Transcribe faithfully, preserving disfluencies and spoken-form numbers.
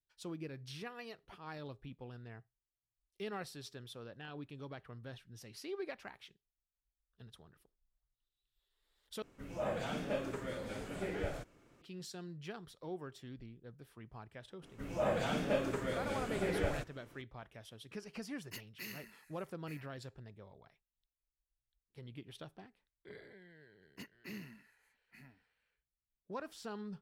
So we get a giant pile of people in there in our system so that now we can go back to our investors and say, see, we got traction. And it's wonderful. So making some jumps over to the the free podcast hosting. I don't want to make this a rant about free podcast hosting because because here's the danger, right? What if the money dries up and they go away? Can you get your stuff back? What if some